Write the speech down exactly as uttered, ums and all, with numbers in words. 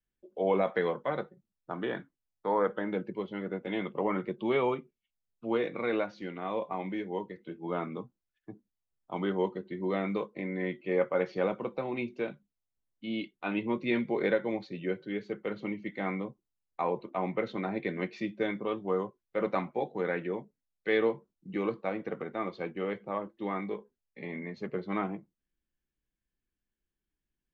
o la peor parte también. Todo depende del tipo de sueño que estés teniendo. Pero bueno, el que tuve hoy fue relacionado a un videojuego que estoy jugando, a un videojuego que estoy jugando en el que aparecía la protagonista y al mismo tiempo era como si yo estuviese personificando a otro, a un personaje que no existe dentro del juego, pero tampoco era yo, pero yo lo estaba interpretando, o sea, yo estaba actuando en ese personaje.